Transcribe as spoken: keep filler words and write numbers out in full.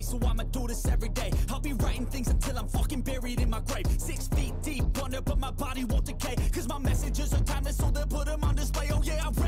So I'ma do this every day. I'll be writing things until I'm fucking buried in my grave. Six feet deep under, but my body won't decay, cause my messages are timeless, so they'll put them on display. Oh yeah, I